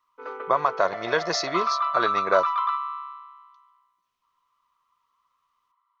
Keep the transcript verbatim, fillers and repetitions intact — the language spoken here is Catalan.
Van matar milers de civils a Leningrad.